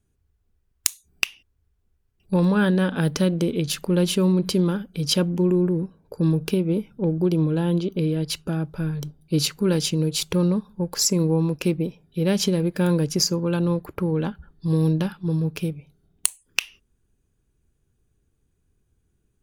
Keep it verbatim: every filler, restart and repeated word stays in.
Omwana atadde ekikula ky'omutima ekya bbululu ku mukebe oguli mu langi eya kipaapaali. Ekikula kino kitono okusinga omukebe era kirabika nga kisobola n'okutuula munda mu mukebe.